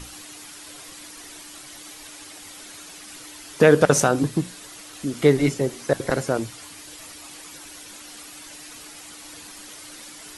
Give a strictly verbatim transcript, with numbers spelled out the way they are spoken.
Ser Tarzán. ¿Qué dice ser Tarzán?